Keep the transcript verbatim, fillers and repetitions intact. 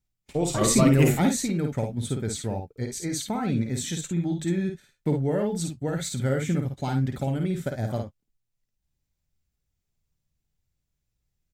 Also, I see, like no, if, I see no problems with this, Rob. It's it's fine. It's just we will do the world's worst version of a planned economy forever.